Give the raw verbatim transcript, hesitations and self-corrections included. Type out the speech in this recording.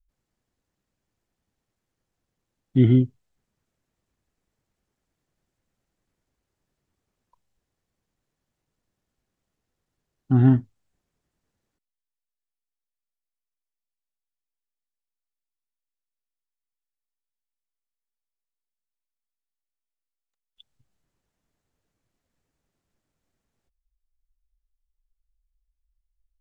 مهم. مهم.